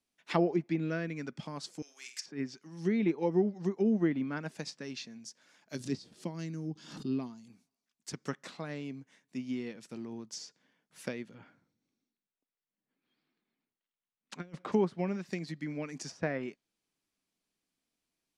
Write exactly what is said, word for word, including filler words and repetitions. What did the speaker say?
how what we've been learning in the past four weeks is really, or all, all really manifestations of this final line to proclaim the year of the Lord's favour. And of course, one of the things we've been wanting to say